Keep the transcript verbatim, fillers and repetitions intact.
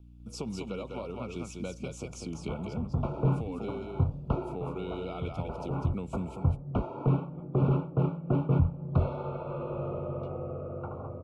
Sommervikariat varer kanskje med, med seks uker eller liksom. Får du, får du ærlig talt gjort noe fornuftig?